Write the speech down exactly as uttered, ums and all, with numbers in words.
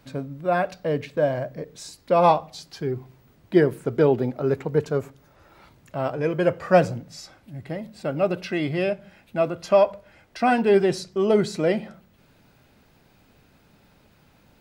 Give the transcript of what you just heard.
To that edge there, it starts to give the building a little bit of uh, a little bit of presence. Okay, so another tree here, another top. Try and do this loosely.